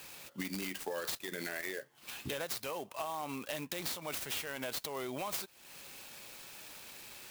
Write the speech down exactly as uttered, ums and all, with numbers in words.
we need for our skin and our hair. Yeah, that's dope. Um, and thanks so much for sharing that story. Once